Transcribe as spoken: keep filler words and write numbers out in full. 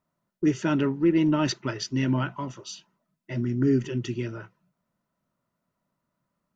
We found a really nice place near my office and we moved in together.